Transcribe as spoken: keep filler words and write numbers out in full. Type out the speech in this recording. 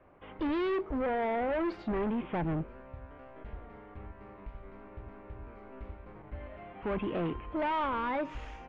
equals ninety-seven. forty-eight plus